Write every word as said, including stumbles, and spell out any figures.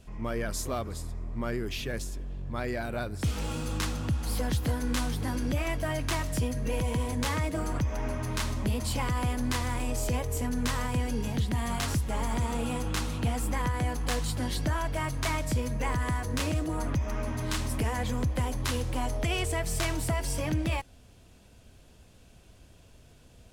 Моя слабость, мое счастье, моя радость. Все, что нужно мне, только в тебе найду. Нечаянное сердце мое нежное стает. Я знаю точно, что когда тебя обниму, скажу такие, как ты, совсем-совсем не